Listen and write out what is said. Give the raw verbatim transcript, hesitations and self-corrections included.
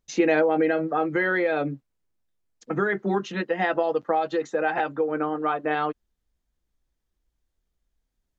You know, I mean, I'm I'm very um I'm very fortunate to have all the projects that I have going on right now.